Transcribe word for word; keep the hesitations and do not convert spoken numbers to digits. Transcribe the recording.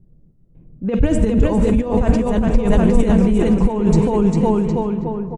The president of your party and recently called, called, called, called, called.